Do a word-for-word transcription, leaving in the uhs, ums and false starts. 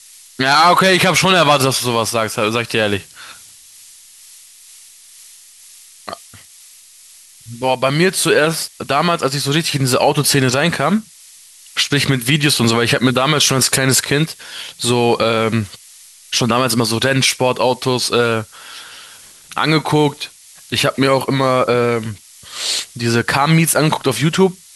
Ja, okay, ich habe schon erwartet, dass du sowas sagst, sag ich dir ehrlich. Boah, bei mir zuerst, damals, als ich so richtig in diese Autoszene reinkam, sprich mit Videos und so, weil ich habe mir damals schon als kleines Kind so, ähm, schon damals immer so Rennsportautos äh, angeguckt. Ich habe mir auch immer ähm, diese Car Meets angeguckt auf YouTube.